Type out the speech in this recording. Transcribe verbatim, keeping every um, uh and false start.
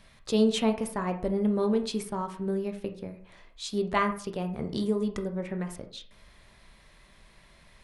Jane shrank aside, but in a moment she saw a familiar figure. She advanced again and eagerly delivered her message.